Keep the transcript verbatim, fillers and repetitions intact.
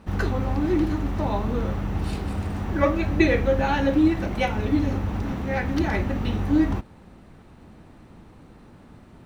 เขาร้องให้พี่ทำต่อเถอะลดเงินเดือนก็ได้แล้วพี่สัญญาเลยพี่จะทำงานทุกอย่างมันดีขึ้น